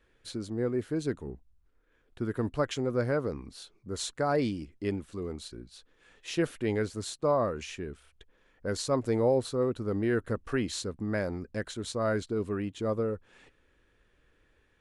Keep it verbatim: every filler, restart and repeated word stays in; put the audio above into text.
This is merely physical. To the complexion of the heavens, the sky influences, shifting as the stars shift, as something also to the mere caprice of men exercised over each other.